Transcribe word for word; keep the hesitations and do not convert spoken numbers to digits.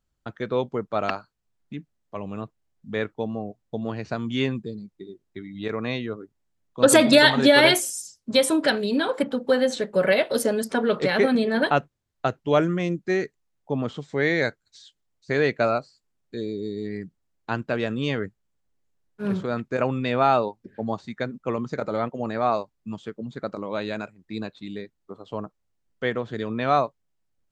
más que todo pues para, sí, para lo menos ver cómo, cómo es ese ambiente en el que, que vivieron ellos, y O conocer un sea, poquito más ya, de ya historia. es, ya es un camino que tú puedes recorrer, o sea, no está Es bloqueado que ni nada. a- actualmente, como eso fue hace décadas, eh, antes había nieve. Mm. Eso de antes era un nevado, como así que en Colombia se catalogan como nevado. No sé cómo se cataloga allá en Argentina, Chile, toda esa zona, pero sería un nevado.